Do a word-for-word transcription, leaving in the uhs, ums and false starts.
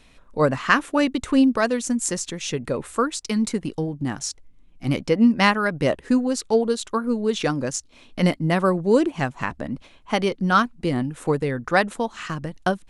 or the halfway between brothers and sisters should go first into the old nest. And it didn't matter a bit who was oldest or who was youngest, and it never would have happened had it not been for their dreadful habit of